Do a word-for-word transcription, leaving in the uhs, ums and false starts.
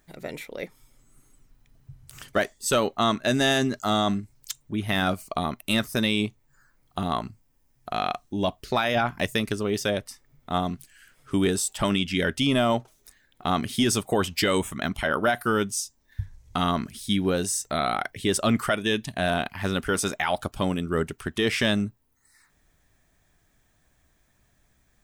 eventually. Right. So, um, and then um, we have um, Anthony um, uh, LaPlaya, I think is the way you say it, um, who is Tony Giardino. Um, he is, of course, Joe from Empire Records. Um, he was uh, he is uncredited, uh, has an appearance as Al Capone in Road to Perdition.